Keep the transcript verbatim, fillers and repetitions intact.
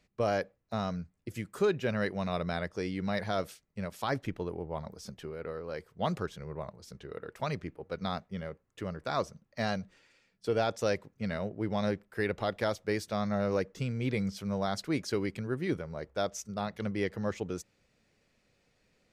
But um, if you could generate one automatically, you might have, you know, five people that would want to listen to it, or like one person who would want to listen to it, or twenty people, but not, you know, two hundred thousand. And so that's like, you know, we want to create a podcast based on our like team meetings from the last week so we can review them. Like that's not going to be a commercial business.